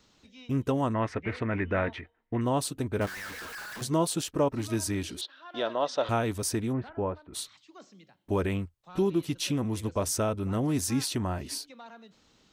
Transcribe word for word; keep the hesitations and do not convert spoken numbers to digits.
Então a nossa personalidade, o nosso temperamento, os nossos próprios desejos e a nossa raiva seriam expostos. Porém, tudo o que tínhamos no passado não existe mais.